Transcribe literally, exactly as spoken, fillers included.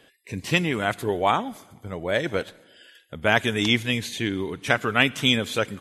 continue after a while. I've been away, but back in the evenings to chapter nineteen of Second